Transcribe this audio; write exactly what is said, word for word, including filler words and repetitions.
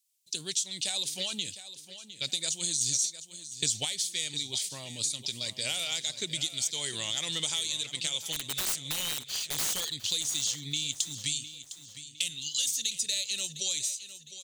to Richland, California. California. I think that's where his his, his wife's family was from or something like that. I, I, I could be getting the story wrong. I don't remember how he ended up in California, but just knowing in certain places you need to be and listening to that inner voice